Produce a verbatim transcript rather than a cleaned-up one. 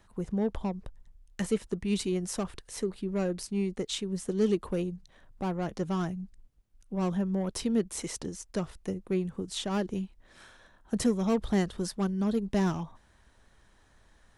with more pomp, as if the beauty in soft silky robes knew that she was the Lily Queen by right divine, while her more timid sisters doffed their green hoods shyly, until the whole plant was one nodding bough.